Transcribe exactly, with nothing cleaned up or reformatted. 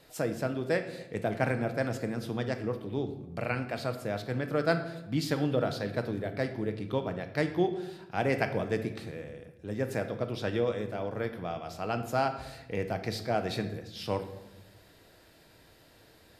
izan dute, eta elkarren artean azkenean Zumaiak lortu du. Branka sartzea azken metroetan, bi segundora sailkatu dira Kaikurekiko, baina Kaiku areetako aldetik lehiatzea tokatu zaio, eta horrek zalantza eta kezka desente sor